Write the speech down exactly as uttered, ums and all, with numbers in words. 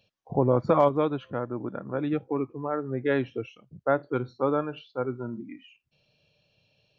خلاصه آزادش کرده بودن، ولی یه خورده تو مرز نگهش داشتن، بعد فرستادنش سر زندگیش.